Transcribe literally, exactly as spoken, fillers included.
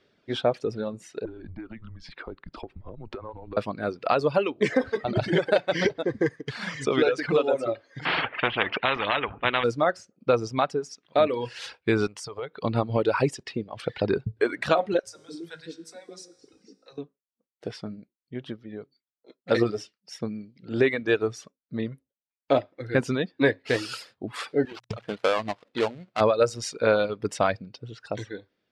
geschafft, dass wir uns äh, in der Regelmäßigkeit getroffen haben und dann auch noch live on air sind. Also hallo. So wie das kommt dazu. Perfekt. Also hallo. Mein Name ist Max, das ist Mathis. Hallo. Wir sind zurück und haben heute heiße Themen auf der Platte. Äh, Grabplätze müssen verdichtet sein. Was ist das? Also, das ist so ein YouTube-Video. Also das ist so ein legendäres Meme. Ah, okay. Kennst du nicht? Nee, kenn ich. Uff. Okay. Auf jeden Fall auch noch jung, aber das ist äh, bezeichnend. Das ist krass. Okay.